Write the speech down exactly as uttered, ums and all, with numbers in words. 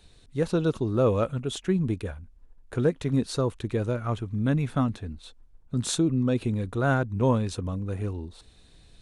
Yet a little lower, and a stream began, collecting itself together out of many fountains, and soon making a glad noise among the hills.